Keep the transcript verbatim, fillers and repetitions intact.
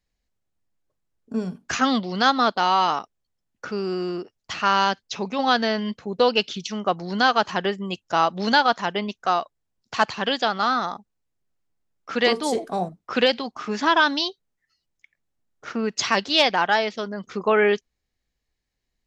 응. 각 문화마다 그 다 적용하는 도덕의 기준과 문화가 다르니까, 문화가 다르니까 다 다르잖아. 그래도, 그렇지. 어. 그래도 그 사람이 그 자기의 나라에서는 그걸